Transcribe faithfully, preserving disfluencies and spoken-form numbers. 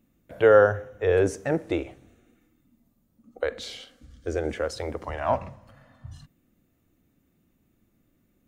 vector is empty, which is interesting to point out.